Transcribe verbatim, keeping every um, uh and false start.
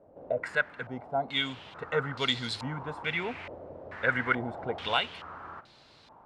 Except a big thank you to everybody who's viewed this video, everybody who's clicked like,